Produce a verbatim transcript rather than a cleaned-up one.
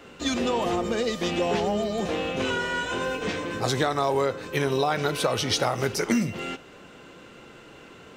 You know I may be gone. Als ik jou nou uh, in een line-up zou zien staan met... Uh,